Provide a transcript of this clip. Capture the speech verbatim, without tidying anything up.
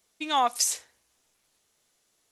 spin-offs.